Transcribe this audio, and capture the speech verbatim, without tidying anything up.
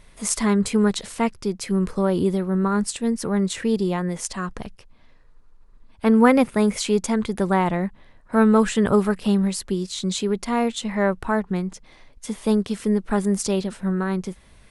this time too much affected to employ either remonstrance or entreaty on this topic. And when at length she attempted the latter, her emotion overcame her speech, and she retired to her apartment to think, if in the present state of her mind to